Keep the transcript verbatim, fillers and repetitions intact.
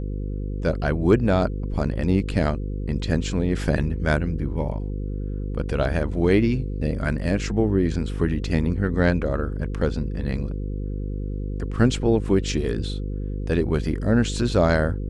that I would not, upon any account, intentionally offend Madame Duval, but that I have weighty, nay, unanswerable reasons for detaining her granddaughter at present in England, the principal of which is, that it was the earnest desire